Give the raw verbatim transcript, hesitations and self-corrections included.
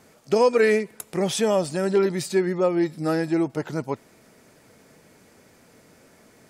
Dobrý, prosím vás, nevedeli by ste vybaviť na nedeľu pekné po...